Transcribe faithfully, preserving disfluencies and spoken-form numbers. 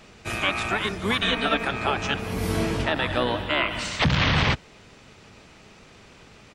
Extra ingredient of the concoction, Chemical X.